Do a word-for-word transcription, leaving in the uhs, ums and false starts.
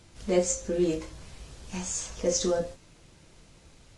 Let's breathe. Yes, let's do a